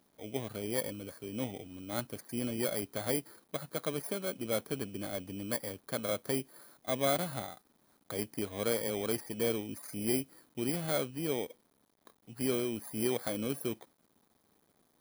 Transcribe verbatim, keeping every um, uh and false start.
ugu horeeya ee madaxweynuhu uu mudnaanta siinayo ay tahay wax ka qabashada dhibaatada bini'aadanimo ee ka dhalatay abaaraha. qaybtii hore ee waraysi dheer uu siiyey wariyaha v o a uu siiyey waxaa inoo soo